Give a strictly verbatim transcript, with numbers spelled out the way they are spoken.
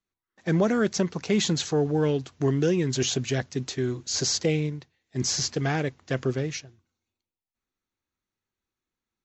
And what are its implications for a world where millions are subjected to sustained and systematic deprivation?